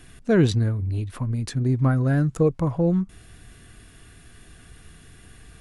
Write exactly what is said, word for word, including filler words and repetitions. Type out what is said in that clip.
There is no need for me to leave my land, thought Pahom.